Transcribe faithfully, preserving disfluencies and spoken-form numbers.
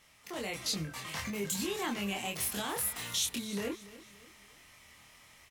Collection mit jeder Menge Extras, Spielen